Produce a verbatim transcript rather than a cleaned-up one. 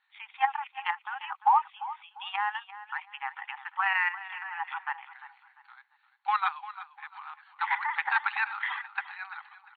Esencial respiratorio o sincitial respiratorio. Se puede decir de las dos maneras. Hola, hola, hola. Estamos peleando, está peleando.